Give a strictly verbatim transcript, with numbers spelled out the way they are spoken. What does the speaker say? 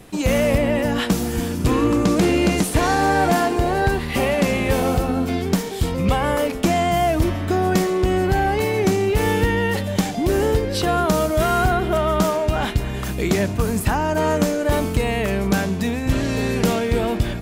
Yeah, 우리 사랑을 해요. 맑게 웃고 있는 아이의 눈처럼 예쁜 사랑을 함께 만들어요.